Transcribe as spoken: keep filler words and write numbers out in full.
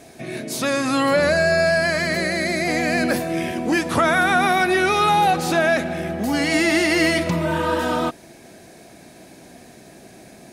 Says rain, we crown you, Lord, say we crown.